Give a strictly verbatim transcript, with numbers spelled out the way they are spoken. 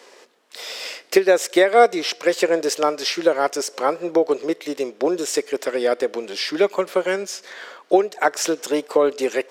Tilda Sgera, die Sprecherin des Landesschülerrates Brandenburg und Mitglied im Bundessekretariat der Bundesschülerkonferenz, und Axel Drekoll, Direktor